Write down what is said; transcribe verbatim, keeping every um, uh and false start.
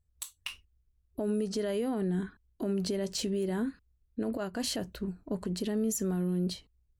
Omu migyera yoona, omugyera Kibira n'ogwakashatu okugira amaizi marungi.